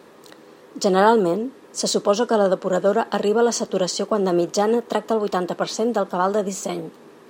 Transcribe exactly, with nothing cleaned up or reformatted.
Generalment, se suposa que la depuradora arriba a la saturació quan de mitjana tracta el vuitanta per cent del cabal de disseny.